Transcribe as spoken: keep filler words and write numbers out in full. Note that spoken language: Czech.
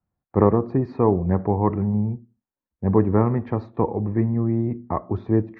Proroci jsou nepohodlní, neboť velmi často obviňují a usvědčují